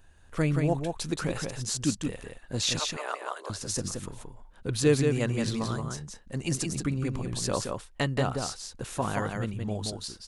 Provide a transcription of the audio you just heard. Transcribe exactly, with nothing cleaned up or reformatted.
Crane, Crane walked, walked to the crest, crest and stood, stood there, as sharply outlined as the semaphore, observing, observing the enemy's lines, and instantly bringing upon himself and us the fire of many Morsas.